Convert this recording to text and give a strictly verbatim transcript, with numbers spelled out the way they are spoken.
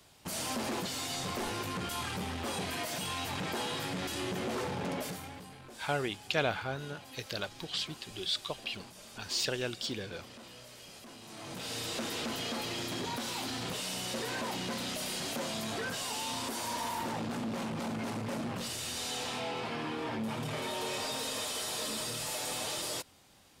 Harry Callahan est à la poursuite de Scorpion, un serial killer.